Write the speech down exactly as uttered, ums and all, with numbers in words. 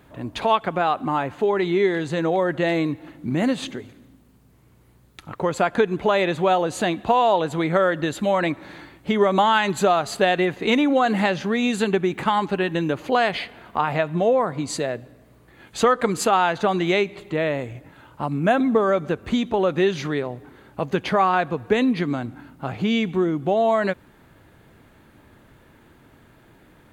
and talk about my forty years in ordained ministry. Of course, I couldn't play it as well as Saint Paul, as we heard this morning. He reminds us that if anyone has reason to be confident in the flesh, I have more, he said. Circumcised on the eighth day, a member of the people of Israel, of the tribe of Benjamin, a Hebrew born of